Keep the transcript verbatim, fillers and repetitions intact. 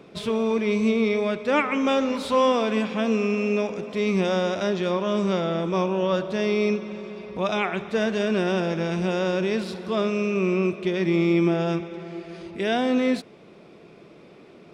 رسوله وتعمل صالحا نؤتها أجرها مرتين وأعتدنا لها رزقا كريما. يا نساء